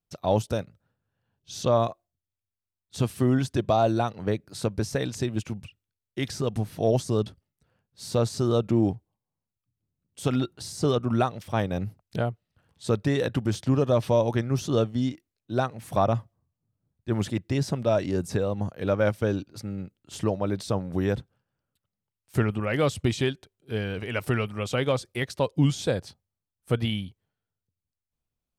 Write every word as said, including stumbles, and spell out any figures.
afstand, så, så føles det bare langt væk. Så basalt set, hvis du ikke sidder på forsædet, så sidder du så sidder du langt fra hinanden. Ja. Så det, at du beslutter dig for, okay, nu sidder vi langt fra dig, det er måske det, som der har irriteret mig, eller i hvert fald sådan, slår mig lidt som weird. Føler du dig ikke også specielt, øh, eller føler du dig så ikke også ekstra udsat? Fordi